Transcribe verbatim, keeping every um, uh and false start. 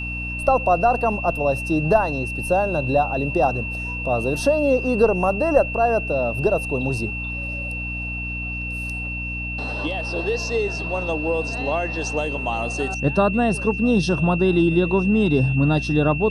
стал подарком от властей Дании специально для Олимпиады. По завершении игр модель отправят в городской музей. Это одна из крупнейших моделей Лего в мире. Мы начали работать